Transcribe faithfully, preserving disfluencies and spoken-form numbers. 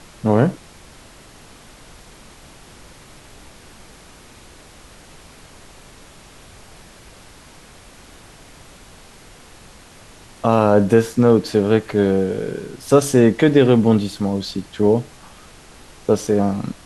Ouais. Ah, Death Note, c'est vrai que ça, c'est que des rebondissements aussi, tu vois. Ça, c'est un,